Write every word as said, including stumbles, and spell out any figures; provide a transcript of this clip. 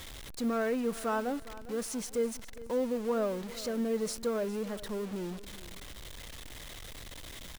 Tomorrow your father, your sisters, all the world shall know the story you have told me.